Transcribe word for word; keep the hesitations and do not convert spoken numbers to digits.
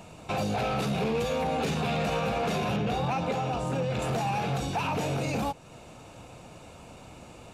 I got a six pack, I won't be home.